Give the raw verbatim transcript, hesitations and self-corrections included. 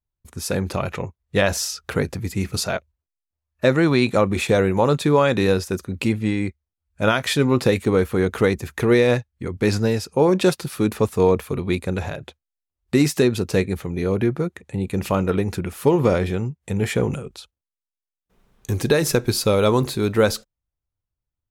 of the same title. Yes, creativity for sale. Every week, I'll be sharing one or two ideas that could give you an actionable takeaway for your creative career, your business, or just a food for thought for the weekend ahead. These tips are taken from the audiobook, and you can find a link to the full version in the show notes. In today's episode, I want to address